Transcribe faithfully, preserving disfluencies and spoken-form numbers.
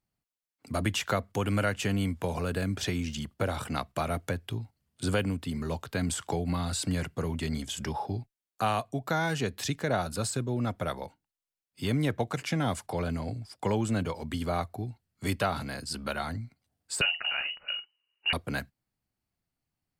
Babička podmračeným pohledem přejíždí prach na parapetu, zvednutým loktem zkoumá směr proudění vzduchu a ukáže třikrát za sebou napravo. Jemně pokrčená v kolenou vklouzne do obýváku, vytáhne zbraň, zapne.